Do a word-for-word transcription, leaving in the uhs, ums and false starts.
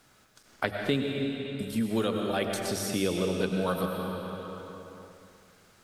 I think you would have liked to see a little bit more of a